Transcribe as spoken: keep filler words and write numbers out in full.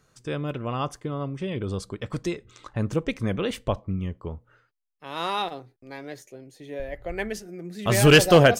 Ty M R dvanáct, no může někdo zaskočit. Jako ty Entropik nebyly špatný, jako. A, nemyslím si, že jako nemyslím, musíš... A Zuristo Head,